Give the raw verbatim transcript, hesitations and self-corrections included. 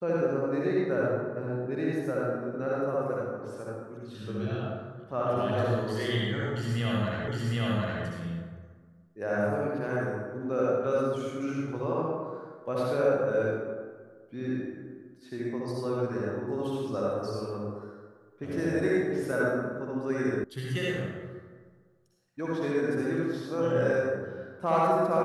Kutay'da nereye giderdin? Yani nereye isterdin? Nerede tatil yapmak isterdin? Yurt dışında böyle tatil planı Oraya olsun. geliyor. Disney onlara, Disney onlara gitmeyi. Ya tabii ki yani. Bunda biraz düşündürücü bir konu ama başka e, bir şey konusu olabilir yani. Bunu konuşuruz zaten sonradan. Peki nereye gitmek isterdin? Konumuza gelelim. Türkiye'de mi? Yok şey dedim. Sen yurt dışında e, tatil